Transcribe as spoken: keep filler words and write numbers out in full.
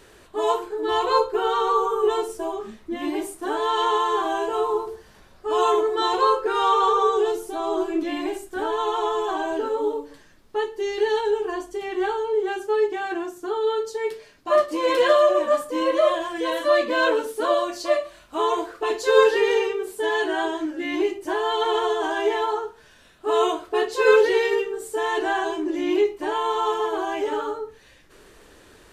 Ormavo collo sogni stalo, ormavo collo sogni stalo, patirel, rastirel, ja svoj garosoček, patirel, rastirel, ja svoj garosoček, oh, pa čužim sedam litaja, oh, pa čužim sedam litaja.